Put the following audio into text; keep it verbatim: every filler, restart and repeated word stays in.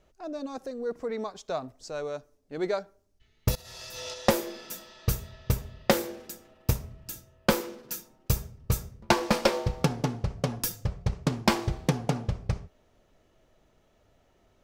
And then I think we're pretty much done. So uh, here we go.